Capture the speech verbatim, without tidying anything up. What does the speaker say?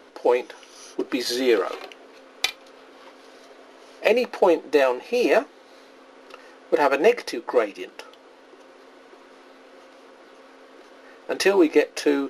point would be zero. Any point down here would have a negative gradient until we get to